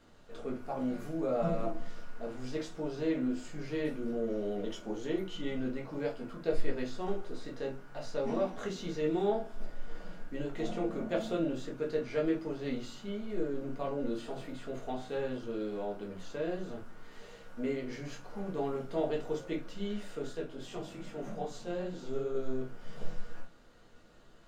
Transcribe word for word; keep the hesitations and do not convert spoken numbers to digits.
Être parmi vous à, à vous exposer le sujet de mon exposé, qui est une découverte tout à fait récente, c'est à, à savoir précisément une question que personne ne s'est peut-être jamais posée ici. Nous parlons de science-fiction française en deux mille seize, mais jusqu'où dans le temps rétrospectif cette science-fiction française euh,